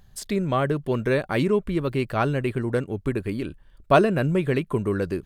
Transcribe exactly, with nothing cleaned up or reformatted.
Holstein மாடு போன்ற ஐரோப்பிய வகை கால்நடைகளுடன் ஒப்பிடுகையில் பல நன்மைகளைக் கொண்டுள்ளது.